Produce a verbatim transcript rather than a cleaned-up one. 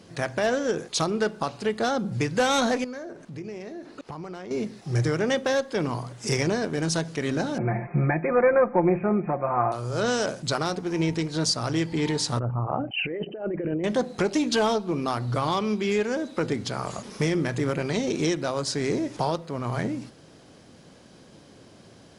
තැපැල් ඡන්ද පත්‍රිකා බෙදාගෙන දිනය පමණයි මැතිවරණය පැවැත්වෙනවා. ඒ ගැන වෙනසක් කෙරෙලා නැහැ. මැතිවරණ කොමිෂන් සභාව ජනාධිපති නීතිඥ සාලිය පීරිස් සරහා ශ්‍රේෂ්ඨාධිකරණයට ප්‍රතිඥාව දුන්නා. ගාම්භීර ප්‍රතිඥාව. මේ මැතිවරණය ඒ දවසේ පවත්වනවායි